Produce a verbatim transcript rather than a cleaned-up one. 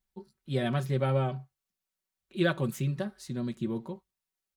y además llevaba, iba con cinta, si no me equivoco.